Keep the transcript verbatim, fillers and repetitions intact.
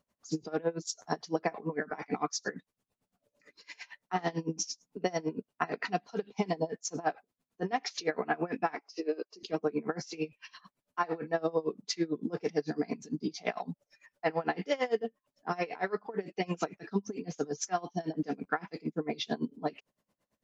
some photos uh, to look at when we were back in Oxford. And then I kind of put a pin in it so that the next year when I went back to, to Kyoto University, I would know to look at his remains in detail. And when I did, I, I recorded things like the completeness of his skeleton and demographic information, like